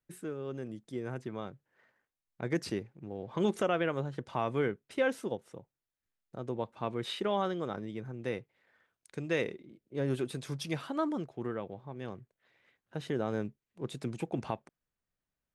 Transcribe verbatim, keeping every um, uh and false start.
스는 있긴 하지만, 아, 그치. 뭐, 한국 사람이라면 사실 밥을 피할 수가 없어. 나도 막 밥을 싫어하는 건 아니긴 한데, 근데, 야, 요즘 둘 중에 하나만 고르라고 하면, 사실 나는 어쨌든 무조건 밥